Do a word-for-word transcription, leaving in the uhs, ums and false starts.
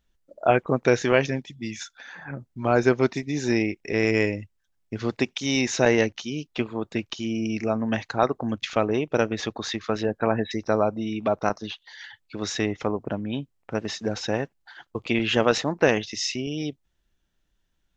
Acontece bastante disso. Mas eu vou te dizer, é, eu vou ter que sair aqui, que eu vou ter que ir lá no mercado, como eu te falei, para ver se eu consigo fazer aquela receita lá de batatas que você falou para mim, para ver se dá certo, porque já vai ser um teste. Se